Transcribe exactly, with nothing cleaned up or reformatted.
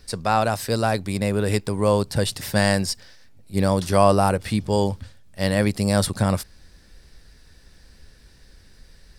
it's about, I feel like, being able to hit the road, touch the fans, you know, draw a lot of people, and everything else will kind of